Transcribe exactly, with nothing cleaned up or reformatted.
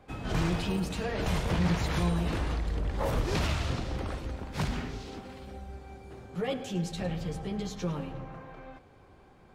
Blue team's turret has been destroyed. Red team's turret has been destroyed.